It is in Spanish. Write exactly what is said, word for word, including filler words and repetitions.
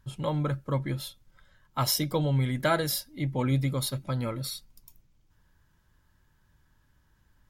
sus nombres propios, así como militares y políticos españoles.